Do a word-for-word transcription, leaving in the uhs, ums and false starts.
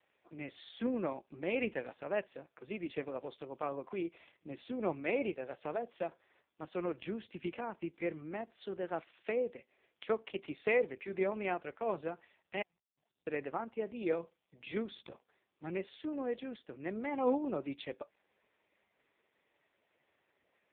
nessuno merita la salvezza, così diceva l'Apostolo Paolo qui, nessuno merita la salvezza, ma sono giustificati per mezzo della fede. Ciò che ti serve più di ogni altra cosa è essere davanti a Dio giusto, ma nessuno è giusto, nemmeno uno, dice Paolo.